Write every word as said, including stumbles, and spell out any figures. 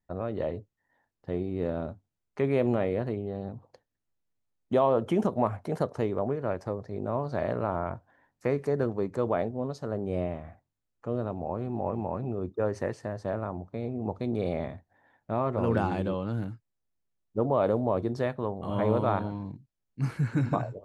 là nói vậy. Thì uh, cái game này á, thì uh, do chiến thuật mà chiến thuật thì bạn biết rồi, thường thì nó sẽ là cái cái đơn vị cơ bản của nó sẽ là nhà, có nghĩa là mỗi mỗi mỗi người chơi sẽ sẽ sẽ là một cái một cái nhà đó rồi. Lâu đài đồ đó hả? Đúng rồi, đúng rồi, chính xác luôn. Hay quá ta. Bạn,